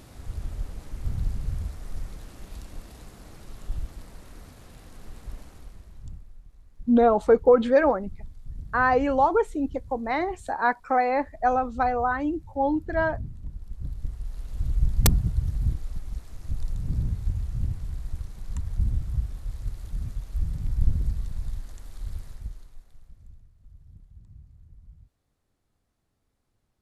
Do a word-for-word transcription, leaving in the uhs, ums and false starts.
Não, foi Code Verônica. Aí, logo assim que começa, a Claire, ela vai lá e encontra...